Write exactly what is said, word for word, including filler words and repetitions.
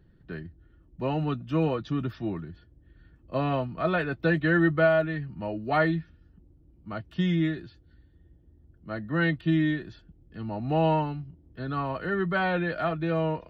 day, but I'm gonna enjoy it to the fullest. Um, I'd like to thank everybody, my wife, my kids, my grandkids, and my mom, and uh, everybody out there